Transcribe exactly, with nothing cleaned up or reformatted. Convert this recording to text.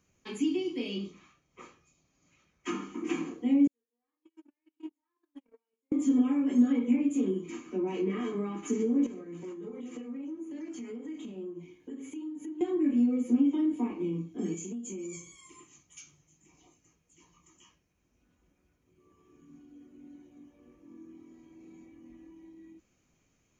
T V B. There's tomorrow at nine thirty. But right now we're off to Mordor for Lord of the Rings: The Return of the King, with scenes some younger viewers may find frightening on I T V two.